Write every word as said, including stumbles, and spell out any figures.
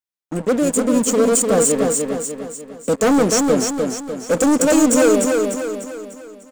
Не буду я тебе ничего рассказывать, потому что это не твое дело.